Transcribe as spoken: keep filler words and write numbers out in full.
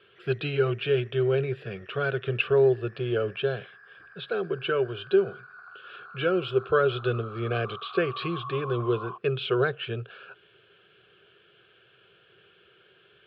the D O J do anything, try to control the D O J. That's not what Joe was doing. Joe's the President of the United States. He's dealing with an insurrection